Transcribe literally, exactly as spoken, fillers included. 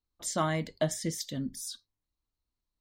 outside assistance.